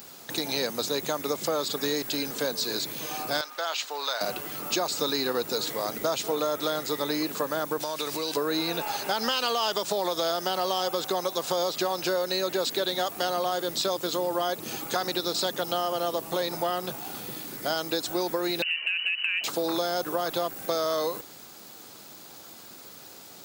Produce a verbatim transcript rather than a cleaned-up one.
him as they come to the first of the eighteen fences, and Bashful Lad, just the leader at this one. Bashful Lad lands in the lead from Ambermont and Wilburine, and Man Alive are follow there. Man Alive has gone at the first. John Joe O'Neill just getting up. Man Alive himself is all right. Coming to the second now, another plain one, and it's Wilburine. Bashful Lad right up. Uh,